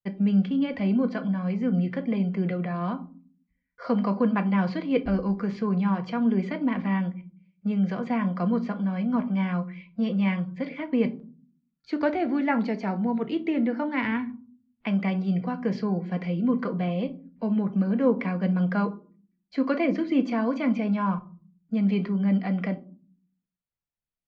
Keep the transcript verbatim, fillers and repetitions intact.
giật mình khi nghe thấy một giọng nói dường như cất lên từ đâu đó. Không có khuôn mặt nào xuất hiện ở ô cửa sổ nhỏ trong lưới sắt mạ vàng, nhưng rõ ràng có một giọng nói ngọt ngào, nhẹ nhàng, rất khác biệt. Chú có thể vui lòng cho cháu mua một ít tiền được không ạ? À? Anh ta nhìn qua cửa sổ và thấy một cậu bé ôm một mớ đồ cao gần bằng cậu. Chú có thể giúp gì cháu, chàng trai nhỏ? Nhân viên thu ngân ân cần.